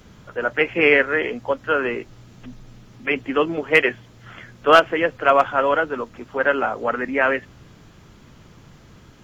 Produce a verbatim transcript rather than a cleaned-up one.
de la P G R en contra de veintidós mujeres, todas ellas trabajadoras de lo que fuera la guardería Aves